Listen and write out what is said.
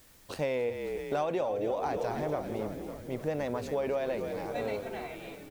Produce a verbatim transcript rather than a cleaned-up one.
โอเคแล้วเดี๋ยวอาจจะให้แบบมีมีเพื่อนในมาช่วยด้วยอะไรอย่างเงี้ย